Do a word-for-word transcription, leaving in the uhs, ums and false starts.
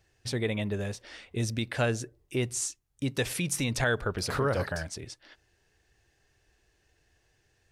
are getting into this is because it's it defeats the entire purpose of Correct. cryptocurrencies.